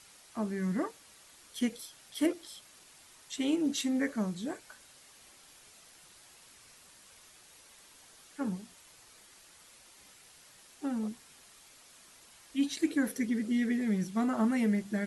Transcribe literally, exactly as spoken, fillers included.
alıyorum. Kek, kek şeyin içinde kalacak. Tamam. Tamam. İçli köfte gibi diyebilir miyiz? Bana ana yemekler